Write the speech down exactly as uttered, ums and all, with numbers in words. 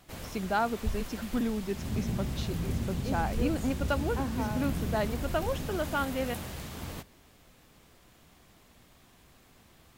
всегда вот из этих блюдец из-под, из-под чая. И не потому, ага. из блюдца, да, не потому что на самом деле